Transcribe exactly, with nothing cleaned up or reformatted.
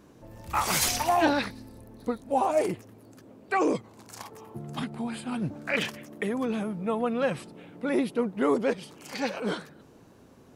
Oh, but why? Oh, my poor son. He will have no one left. Please don't do this.